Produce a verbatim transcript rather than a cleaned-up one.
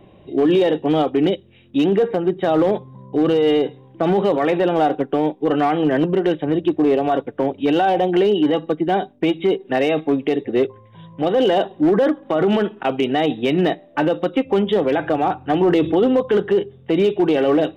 ஒல்லியா இருக்கணும் அப்படின்னு எங்க சந்திச்சாலும் ஒரு சமூக வலைதளங்களா இருக்கட்டும், ஒரு நான்கு நண்பர்கள் சந்திக்கக்கூடிய இடமா இருக்கட்டும், எல்லா இடங்களையும் இதை பத்தி தான் பேச்சு நிறைய போய்கிட்டே இருக்குது. முதல்ல உடற்பருமன் அப்படின்னா என்ன, அதை பத்தி கொஞ்சம் விளக்கமா நம்மளுடைய பொதுமக்களுக்கு தெரியக்கூடிய அளவுல